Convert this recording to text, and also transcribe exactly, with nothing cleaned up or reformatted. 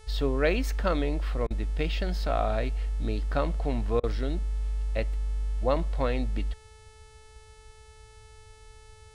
So rays coming from the patient's eye may come convergent at one point between